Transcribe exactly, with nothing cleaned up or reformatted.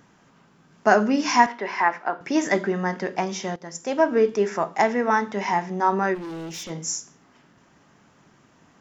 But we have to have a peace agreement to ensure the stability for everyone to have normal relations.